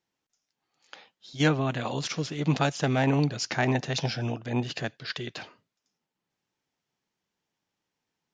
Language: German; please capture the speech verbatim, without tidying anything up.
Hier war der Ausschuss ebenfalls der Meinung, dass keine technische Notwendigkeit besteht.